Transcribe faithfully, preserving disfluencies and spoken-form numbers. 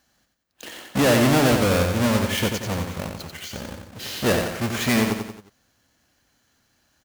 Yeah, you know where the you know where the shit's coming from. Is what you're saying. Yeah, we've seen it.